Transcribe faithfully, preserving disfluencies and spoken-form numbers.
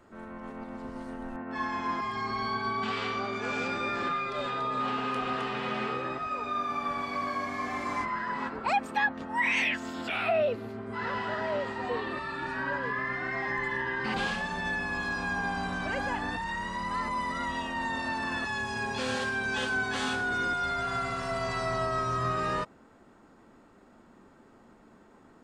It's the police chief! What is that?